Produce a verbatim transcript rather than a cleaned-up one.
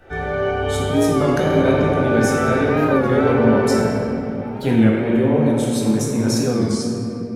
Su principal catedrático universitario fue Theodor Mommsen, quien le apoyó en sus investigaciones.